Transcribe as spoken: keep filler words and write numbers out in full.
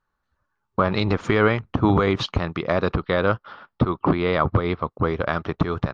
When interfering, two waves can be added together to create a wave of greater amplitude than